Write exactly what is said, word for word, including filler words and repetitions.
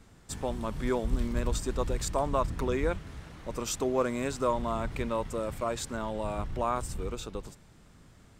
Spant met pion. Inmiddels is dat echt standaard clear. Als er een storing is, dan uh, kan dat uh, vrij snel uh, plaatst worden, zodat het